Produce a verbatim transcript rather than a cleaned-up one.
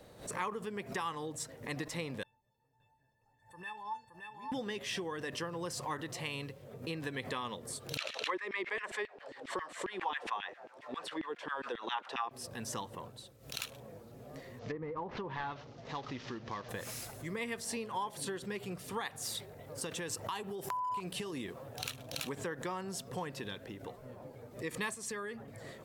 out of a McDonald's and detain them. From now on, from now on, we will make sure that journalists are detained in the McDonald's, where they may benefit from free Wi-Fi once we return their laptops and cell phones. They may also have healthy fruit parfaits. You may have seen officers making threats, such as, "I will f***ing kill you," with their guns pointed at people. If necessary,